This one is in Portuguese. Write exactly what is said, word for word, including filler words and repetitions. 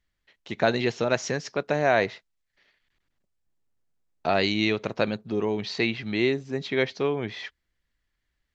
que cada injeção era cento e cinquenta reais. Aí o tratamento durou uns seis meses, a gente gastou uns